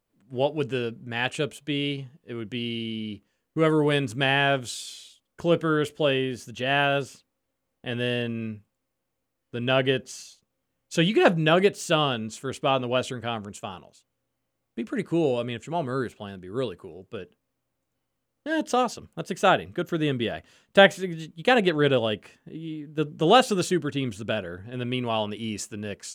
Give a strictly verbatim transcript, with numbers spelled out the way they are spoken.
what would the matchups be? It would be whoever wins Mavs, Clippers plays the Jazz, and then the Nuggets. So you could have Nuggets Suns for a spot in the Western Conference Finals. Be pretty cool. I mean, if Jamal Murray was playing, it'd be really cool, but yeah, it's awesome. That's exciting. Good for the N B A. Texas, you got to get rid of, like, you, the, the less of the super teams, the better. And then meanwhile, in the East, the Knicks